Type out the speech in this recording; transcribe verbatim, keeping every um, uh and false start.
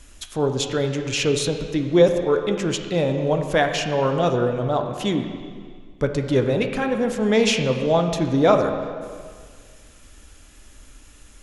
for the stranger to show sympathy with or interest in one faction or another in a mountain feud, but to give any kind of information of one to the other